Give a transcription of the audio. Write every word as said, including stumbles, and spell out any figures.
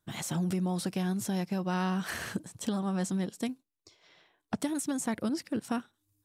altså hun vil mig også gerne, så jeg kan jo bare tillade mig hvad som helst, ikke? Og det har han simpelthen sagt undskyld for.